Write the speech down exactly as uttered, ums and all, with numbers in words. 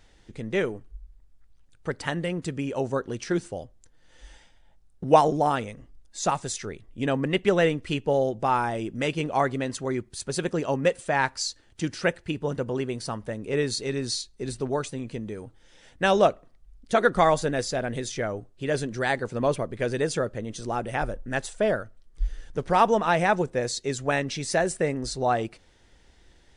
you can do, pretending to be overtly truthful while lying, sophistry, you know, manipulating people by making arguments where you specifically omit facts to trick people into believing something. It is, it is, it is the worst thing you can do. Now, look, Tucker Carlson has said on his show, he doesn't drag her for the most part because it is her opinion. She's allowed to have it. And that's fair. The problem I have with this is when she says things like,